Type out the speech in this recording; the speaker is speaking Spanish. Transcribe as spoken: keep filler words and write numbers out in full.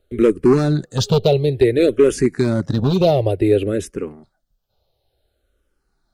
La actual es totalmente neoclásica, atribuida a Matías Maestro.